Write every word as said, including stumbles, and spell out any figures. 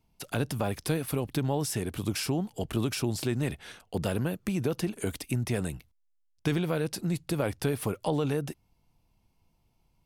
er et verktøy for å optimalisere produksjon og produksjonslinjer, og dermed bidra til økt inntjening. Det vil være et nyttig verktøy for alle ledd